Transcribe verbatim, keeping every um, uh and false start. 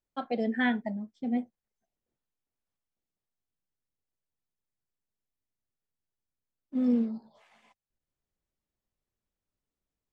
ชอบไปเดินห้างกันเนาะใช่ไหมอืม